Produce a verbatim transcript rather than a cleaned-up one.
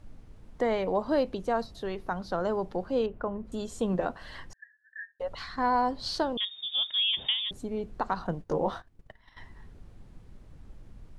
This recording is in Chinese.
对，我会比较属于防守类，我不会攻击性的，他胜几率大很多。